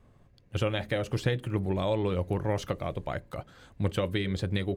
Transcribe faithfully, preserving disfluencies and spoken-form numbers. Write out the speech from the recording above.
No se on ehkä joskus seitsemänkymmentäluvulla ollut joku roskakaatopaikka, mutta se on viimeiset niinku